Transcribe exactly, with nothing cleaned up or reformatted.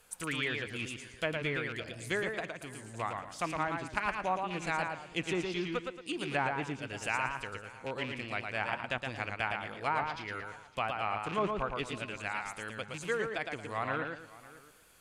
three years at least, been very good. He's very effective runner. Sometimes his pass blocking has had its issues, but even that isn't a disaster or anything like that. Definitely had a bad year last year, but uh, for the most part, isn't a disaster. But he's a very effective runner.